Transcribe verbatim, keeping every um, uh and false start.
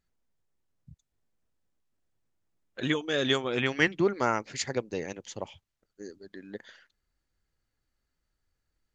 اليوم اليوم اليومين دول ما فيش حاجه مضايقاني بصراحه.